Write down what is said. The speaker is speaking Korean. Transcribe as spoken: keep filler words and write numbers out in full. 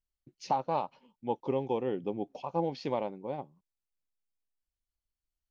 작아. 뭐 그런 거를 너무 과감 없이 말하는 거야.